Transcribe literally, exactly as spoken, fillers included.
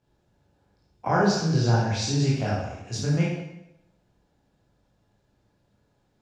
Artist and designer Susie Kelly has been making